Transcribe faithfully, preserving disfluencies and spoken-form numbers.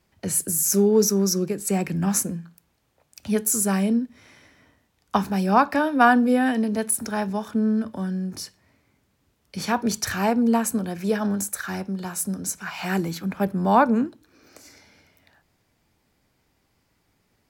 es so, so, so sehr genossen, hier zu sein. Auf Mallorca waren wir in den letzten drei Wochen und ich habe mich treiben lassen oder wir haben uns treiben lassen und es war herrlich. Und heute Morgen